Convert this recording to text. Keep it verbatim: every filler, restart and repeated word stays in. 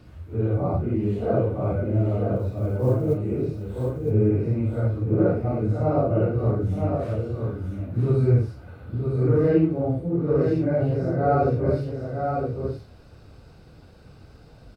Para, para el corte, que es en infraestructura avanzada para el desarrollo. Entonces, entonces creo que hay un conjunto de sinergias acá, después, acá, después